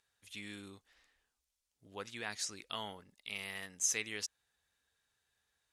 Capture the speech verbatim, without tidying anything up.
you what do you actually own, and say to yourself,